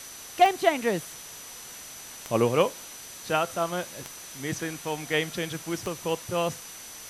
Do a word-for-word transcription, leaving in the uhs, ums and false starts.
Game Changers! Hallo, hallo. Ciao zusammen. Wir sind vom Game Changer Fußball Podcast.